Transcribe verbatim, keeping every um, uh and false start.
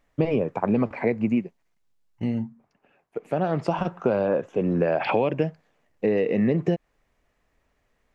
مية تعلمك حاجات جديده. مم. ف- فانا انصحك آه، في الحوار ده، آه، ان انت